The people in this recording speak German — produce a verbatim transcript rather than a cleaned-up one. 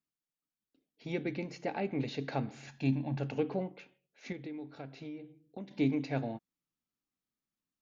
Hier beginnt der eigentliche Kampf gegen Unterdrückung, für Demokratie und gegen Terror.